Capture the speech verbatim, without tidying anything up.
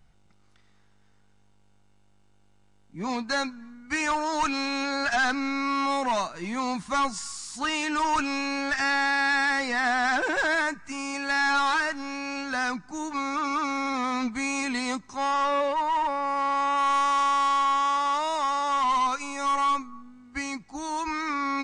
يدبر الأمر يفصل الآيات لعلكم بلقاء ربكم